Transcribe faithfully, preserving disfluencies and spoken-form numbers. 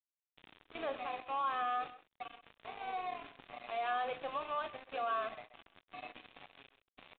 邊度唱歌啊？係啊，你做乜冇一直叫啊？